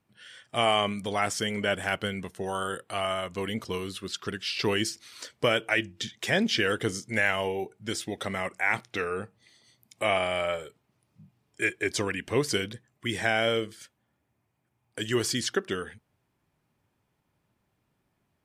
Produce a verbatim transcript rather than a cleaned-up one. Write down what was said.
Um, the last thing that happened before uh, voting closed was Critics' Choice. But I d- can share, because now this will come out after uh, it, it's already posted. We have a U S C scripter